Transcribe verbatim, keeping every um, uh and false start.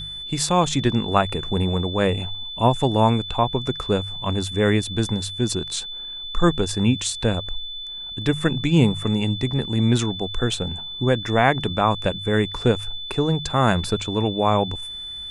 He saw she didn't like it when he went away, off along the top of the cliff on his various business visits, purpose in each step, a different being from the indignantly miserable person who had dragged about that very cliff, killing time such a little while before.